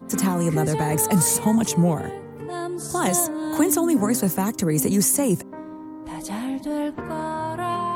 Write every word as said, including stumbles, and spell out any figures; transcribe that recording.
Italian leather bags, and so much more. Plus, Quince only works with factories that use safe